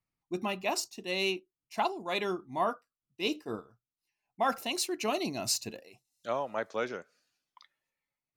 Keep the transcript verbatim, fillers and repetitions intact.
with my guest today, travel writer Mark Baker. Mark, thanks for joining us today. Oh, my pleasure.